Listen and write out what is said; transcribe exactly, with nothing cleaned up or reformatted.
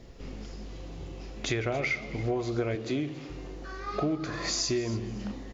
тираж возгради cut семь